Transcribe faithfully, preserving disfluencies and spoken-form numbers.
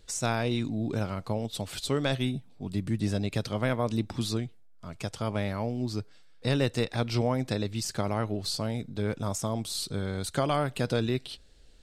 Sai, où elle rencontre son futur mari au début des années quatre-vingts avant de l'épouser en quatre-vingt-onze. Elle était adjointe à la vie scolaire au sein de l'ensemble euh, scolaire catholique